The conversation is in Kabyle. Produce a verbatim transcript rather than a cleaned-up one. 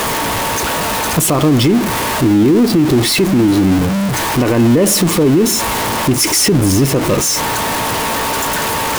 Asaṛṛaǧi d yiwet n tewsit n uzemmur, lɣella s ufayes yettkkes-d zzit aṭas.